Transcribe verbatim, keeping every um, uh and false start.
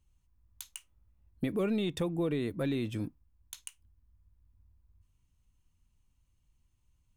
Mi ɓorni toggore ɓalejum.